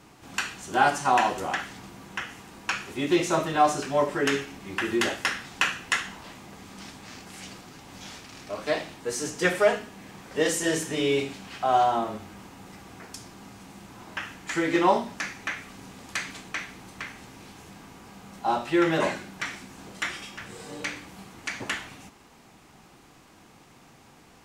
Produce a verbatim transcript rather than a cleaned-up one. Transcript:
So that's how I'll drive. If you think something else is more pretty, you could do that. Okay, this is different. This is the um, trigonal uh, pyramidal.